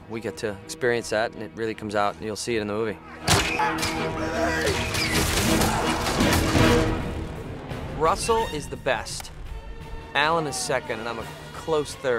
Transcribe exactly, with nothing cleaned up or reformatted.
We get to experience that, and it really comes out, and you'll see it in the movie. Russell is the best. Alan is second, and I'm a close third.